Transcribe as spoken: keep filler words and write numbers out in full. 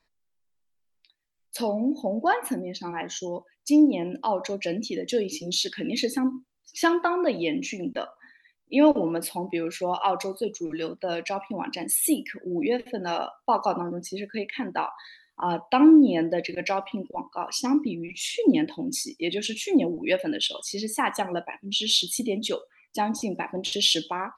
从宏观层面上来说，今年澳洲整体的就业形势肯定是相相当的严峻的，因为我们从比如说澳洲最主流的招聘网站 Seek 五月份的报告当中，其实可以看到，啊、呃，当年的这个招聘广告相比于去年同期，也就是去年五月份的时候，其实下降了百分之十七点九，将近百分之十八。